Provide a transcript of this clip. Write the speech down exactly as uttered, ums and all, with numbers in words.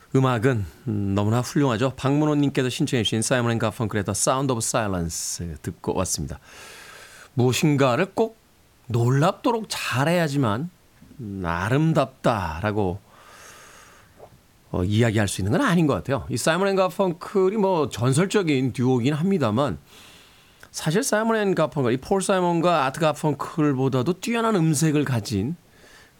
음악은 너무나 훌륭하죠. 박문호님께서 신청해 주신 사이먼 앤 가펑클의 The Sound of Silence 듣고 왔습니다. 무엇인가를 꼭 놀랍도록 잘해야지만 아름답다라고 어, 이야기할 수 있는 건 아닌 것 같아요. 이 사이먼 앤 가펑클이 뭐 전설적인 듀오이긴 합니다만 사실 사이먼 앤 가펑클, 이 폴 사이먼과 아트 가펑클보다도 뛰어난 음색을 가진